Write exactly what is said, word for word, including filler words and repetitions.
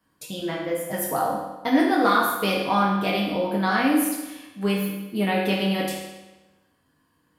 team members as well. And then the last bit on getting organized with, you know, giving your team